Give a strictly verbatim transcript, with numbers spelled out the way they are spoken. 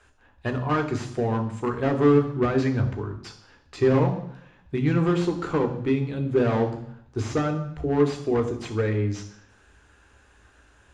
An arc is formed forever rising upwards, till, the universal cope being unveiled, the sun pours forth its rays,